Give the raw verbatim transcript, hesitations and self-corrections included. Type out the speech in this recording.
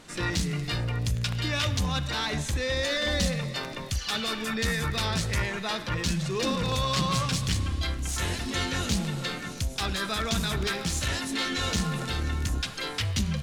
Say, hear what I say. Our love will never ever fail. So set me low. I'll never run away. Set me low.